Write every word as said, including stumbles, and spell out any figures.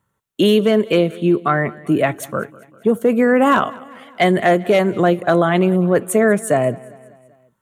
even if you aren't the expert. You'll figure it out. And again, like aligning with what Sarah said,